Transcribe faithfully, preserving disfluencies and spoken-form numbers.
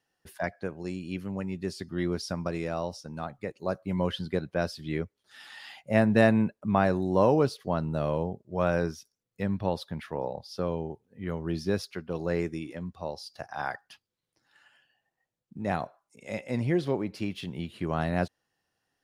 effectively, even when you disagree with somebody else, and not get let the emotions get the best of you. And then my lowest one, though, was impulse control. So, you know, resist or delay the impulse to act. Now, and here's what we teach in E Q I. And as